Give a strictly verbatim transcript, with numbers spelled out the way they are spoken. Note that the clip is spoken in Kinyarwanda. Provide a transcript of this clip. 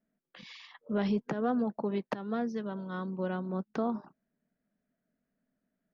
bahita bamukubita maze bamwambura moto